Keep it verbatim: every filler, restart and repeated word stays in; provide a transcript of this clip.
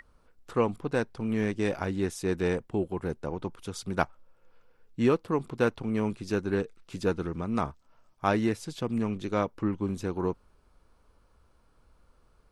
트럼프 대통령에게 아이에스에 대해 보고를 했다고 덧붙였습니다. 이어 트럼프 대통령은 기자들의, 기자들을 만나 아이에스 점령지가 붉은색으로